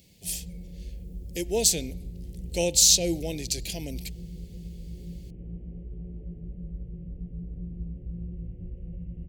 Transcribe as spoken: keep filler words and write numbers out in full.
It wasn't God so wanted to come and